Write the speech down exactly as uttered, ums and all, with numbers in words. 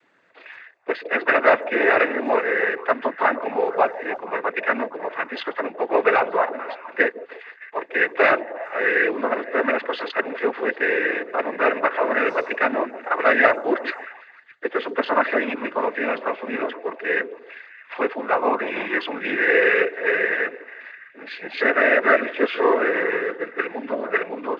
Pues es verdad que ahora mismo eh, tanto Trump como, eh, como el Vaticano como Francisco están un poco velando armas. ¿Por qué? Porque Trump, eh, una de las primeras cosas que anunció fue que para nombrar embajador en el Vaticano a Brian Burch. Este es un personaje muy conocido en Estados Unidos porque fue fundador y es un líder eh, sin ser eh, religioso eh, del mundo del mundo